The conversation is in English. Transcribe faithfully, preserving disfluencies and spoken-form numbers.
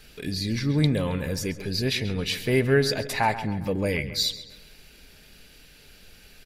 is usually known as a position which favors attacking the legs.